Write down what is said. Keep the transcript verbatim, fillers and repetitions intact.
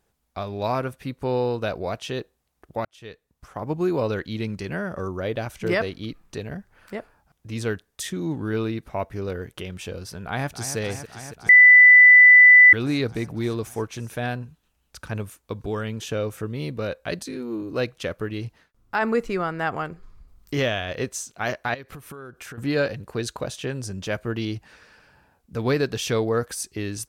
a lot of people that watch it watch it probably while they're eating dinner or right after yep. they eat dinner. Yep. These are two really popular game shows, and I have to I say, have, I have to, I have to, really a big Wheel of Fortune fan. It's kind of a boring show for me, but I do like Jeopardy. I'm with you on that one. Yeah, it's I, I prefer trivia and quiz questions, and Jeopardy. The way that the show works is